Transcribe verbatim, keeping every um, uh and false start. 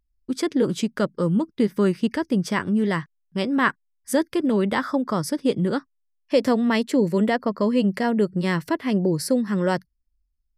Chất lượng truy cập ở mức tuyệt vời khi các tình trạng như là nghẽn mạng, rớt kết nối đã không còn xuất hiện nữa. Hệ thống máy chủ vốn đã có cấu hình cao được nhà phát hành bổ sung hàng loạt